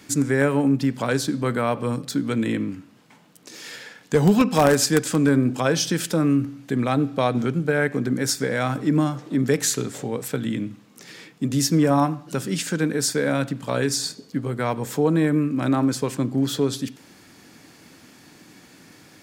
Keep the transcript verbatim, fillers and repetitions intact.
wäre, um die Preisübergabe zu übernehmen. Der Huchelpreis wird von den Preisstiftern, dem Land Baden-Württemberg und dem S W R immer im Wechsel vor, verliehen. In diesem Jahr darf ich für den S W R die Preisübergabe vornehmen. Mein Name ist Wolfgang Gushorst. Ich